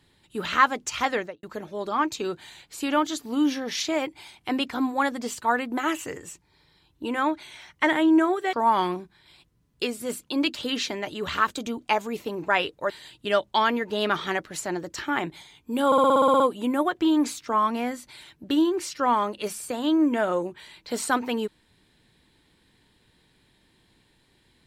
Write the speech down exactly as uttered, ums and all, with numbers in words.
You have a tether that you can hold on to so you don't just lose your shit and become one of the discarded masses, you know? And I know that strong is this indication that you have to do everything right or, you know, on your game one hundred percent of the time. No, you know what being strong is? Being strong is saying no to something you